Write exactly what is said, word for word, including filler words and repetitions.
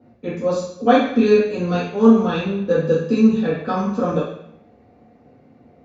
It was quite clear in my own mind that the thing had come from the